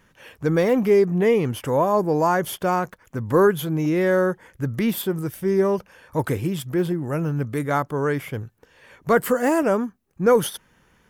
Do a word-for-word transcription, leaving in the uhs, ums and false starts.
The man gave names to all the livestock, the birds in the air, the beasts of the field. Okay, he's busy running the big operation. But for Adam, no